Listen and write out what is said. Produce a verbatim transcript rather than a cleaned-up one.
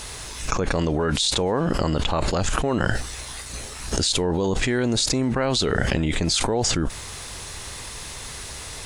Click on the word Store on the top left corner. The store will appear in the Steam browser, and you can scroll through